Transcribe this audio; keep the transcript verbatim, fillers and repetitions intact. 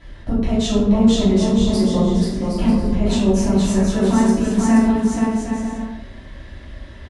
Perpetual motion is impossible. Perpetual self-sacrifice.